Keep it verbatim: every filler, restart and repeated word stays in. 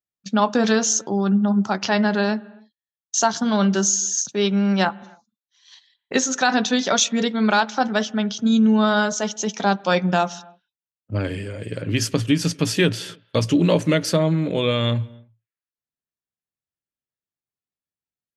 Knorpelriss und noch ein paar kleinere Sachen und deswegen, ja, ist es gerade natürlich auch schwierig mit dem Radfahren, weil ich mein Knie nur sechzig Grad beugen darf. Ei, ei, ei. Wie ist, was, wie ist das passiert? Warst du unaufmerksam oder?